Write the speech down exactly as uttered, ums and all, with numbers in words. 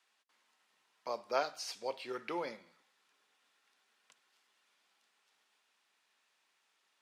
But that's what you're doing.